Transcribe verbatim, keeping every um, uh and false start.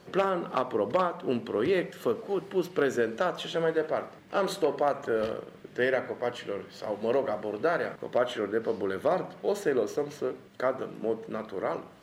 Plan aprobat, un proiect făcut, pus, prezentat și așa mai departe. Am stopat uh, tăierea copacilor, sau mă rog, abordarea copacilor de pe bulevard, o să-i lăsăm să cadă în mod natural.